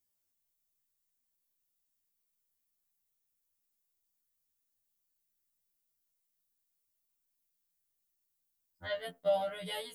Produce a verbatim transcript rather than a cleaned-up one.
Evet doğru. Ya